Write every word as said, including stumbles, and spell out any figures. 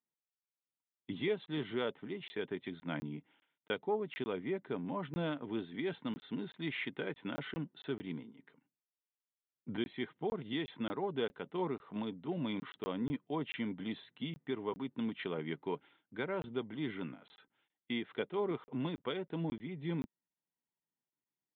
Если же отвлечься от этих знаний, такого человека можно в известном смысле считать нашим современником. До сих пор есть народы, о которых мы думаем, что они очень близки первобытному человеку, гораздо ближе нас, и в которых мы поэтому видим